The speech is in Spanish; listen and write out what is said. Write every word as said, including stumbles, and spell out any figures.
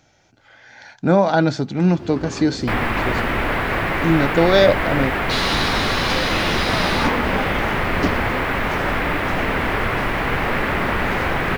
No, a nosotros nos toca sí o sí. sí, o sí. Y no te voy a... a ver.